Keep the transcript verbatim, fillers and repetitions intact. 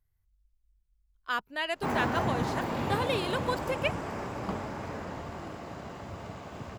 আপনার এত টাকাপয়সা তাহলে এলো কোত্থেকে?